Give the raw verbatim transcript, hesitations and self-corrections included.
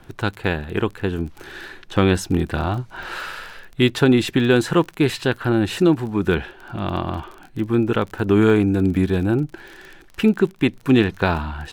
부탁해 이렇게 좀 정했습니다. 이천이십일 년 새롭게 시작하는 신혼부부들 어, 이분들 앞에 놓여있는 미래는 핑크빛뿐일까